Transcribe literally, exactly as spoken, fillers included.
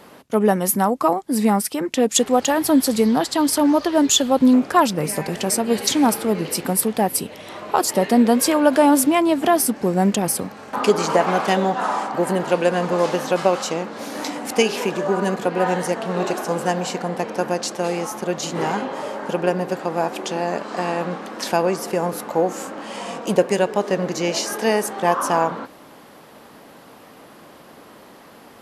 Problemy z nauką, związkiem czy przytłaczającą codziennością są motywem przewodnim każdej z dotychczasowych trzynastu edycji konsultacji, choć te tendencje ulegają zmianie wraz z upływem czasu. Kiedyś, dawno temu, głównym problemem było bezrobocie. W tej chwili głównym problemem, z jakim ludzie chcą z nami się kontaktować, to jest rodzina, problemy wychowawcze, trwałość związków i dopiero potem gdzieś stres, praca.